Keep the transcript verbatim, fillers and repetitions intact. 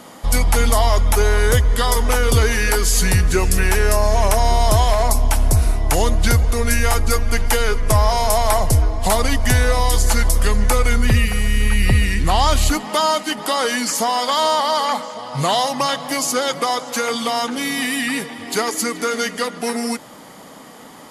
dilate ਕਰਮੇ ਲਈ ਅਸੀਂ ਜੰਮਿਆ ਉਂਝ ਦੁਨੀਆ ਜਿੱਤ ਕੇ ਤਾਂ ਹਰ ਗਿਆ ਸਿਕੰਦਰ ਨੀ ਨਾਸ਼ਤਾ ਦੀ ਕੋਈ ਸਾਰਾ ਨਾ ਮੈਂ ਕਿਸੇ ਦਾ ਚਲਾਨੀ ਜਿਸ ਦਿਨ ਗੱਭਰੂ